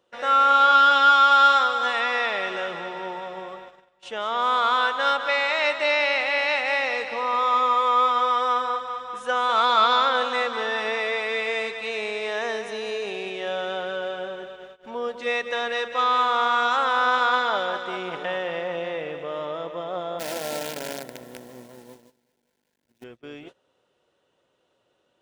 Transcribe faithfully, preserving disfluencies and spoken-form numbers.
शान पे देखो जालिम की अज़ियत मुझे तड़पाती है बाबा। जब